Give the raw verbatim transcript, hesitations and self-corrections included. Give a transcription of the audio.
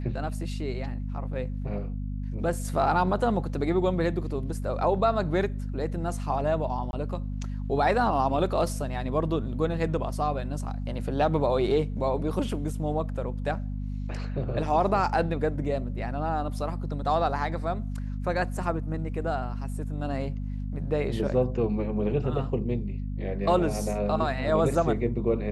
ده نفس الشيء يعني حرفيا. بس فانا عامه لما كنت بجيب جوان بالهيد كنت بتبسط قوي. اول بقى ما كبرت لقيت الناس حواليا بقوا عمالقه، وبعيدا عن العمالقه اصلا يعني برضو الجون الهيد بقى صعب. الناس يعني في اللعبه بقوا ايه بقوا بيخشوا بجسمهم اكتر وبتاع. الحوار ده عقدني بجد جامد يعني. انا انا بصراحه كنت متعود على حاجه فاهم، فجاه اتسحبت مني كده، حسيت ان انا ايه متضايق شويه بالظبط، ومن غير اه تدخل مني يعني. انا خالص. انا اه يعني هو انا نفسي الزمن اجيب جوان